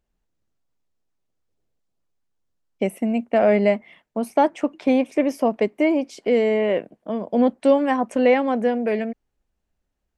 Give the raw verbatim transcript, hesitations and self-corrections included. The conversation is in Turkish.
Kesinlikle öyle. Vuslat, çok keyifli bir sohbetti. Hiç, eee, u unuttuğum ve hatırlayamadığım bölüm